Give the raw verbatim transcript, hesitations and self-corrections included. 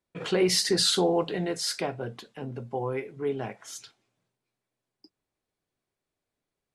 He placed his sword in its scabbard, and the boy relaxed.